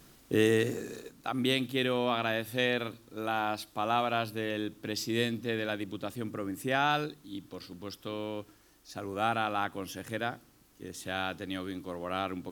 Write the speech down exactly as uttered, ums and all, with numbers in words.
Eh, también quiero agradecer las palabras del presidente de la Diputación Provincial y, por supuesto, saludar a la consejera, que se ha tenido que incorporar un poco